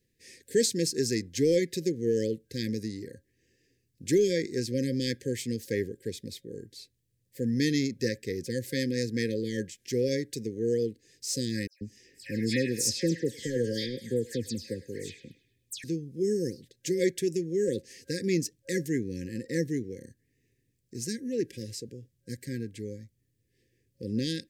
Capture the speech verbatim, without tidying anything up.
Christmas is a joy to the world time of the year. Joy is one of my personal favorite Christmas words. For many decades, our family has made a large joy to the world sign, and we made it a central part of our outdoor Christmas decoration. The world, joy to the world. That means everyone and everywhere. Is that really possible, that kind of joy? Well, not